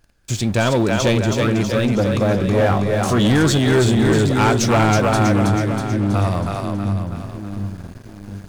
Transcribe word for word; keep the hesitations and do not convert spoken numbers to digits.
Interesting time. I wouldn't change it for anything, but I'm glad to be out. For years and years and years, I tried to um,